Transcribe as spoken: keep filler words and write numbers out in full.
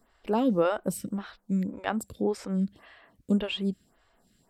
glaube, es macht einen ganz großen Unterschied,